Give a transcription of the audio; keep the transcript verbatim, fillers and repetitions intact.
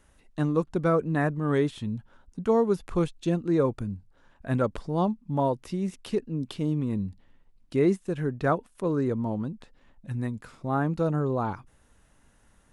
and looked about in admiration, the door was pushed gently open, and a plump Maltese kitten came in, gazed at her doubtfully a moment, and then climbed on her lap.